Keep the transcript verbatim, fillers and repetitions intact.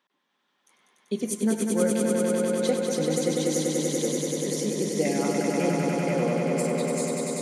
If it's not working, check the messages to see if there are any errors.